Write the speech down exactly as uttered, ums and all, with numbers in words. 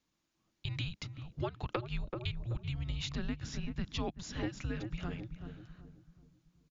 Indeed, one could argue it would diminish the legacy that Jobs has left behind.